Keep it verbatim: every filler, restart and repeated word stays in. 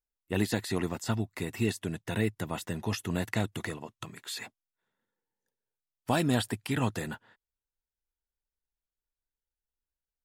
ja lisäksi olivat savukkeet hiestynyttä reittä vasten kostuneet käyttökelvottomiksi. Vaimeasti kiroten